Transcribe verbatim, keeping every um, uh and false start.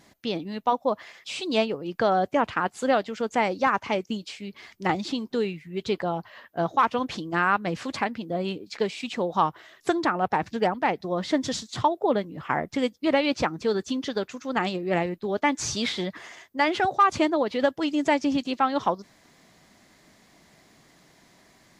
变，因为包括去年有一个调查资料，就说在亚太地区，男性对于这个呃化妆品啊、美肤产品的这个需求哈，增长了百分之两百多，甚至是超过了女孩。这个越来越讲究的精致的猪猪男也越来越多，但其实男生花钱的，我觉得不一定在这些地方有好多。